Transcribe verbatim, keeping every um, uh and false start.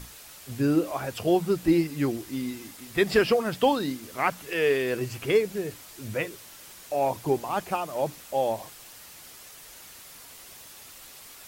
ved at have truffet det jo i, i den situation, han stod i, ret øh, risikable valg, og gå meget klart op og